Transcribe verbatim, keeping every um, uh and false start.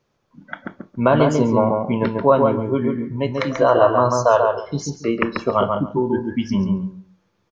Malaisément, une poigne velue maîtrisa la main sale crispée sur un couteau de cuisine.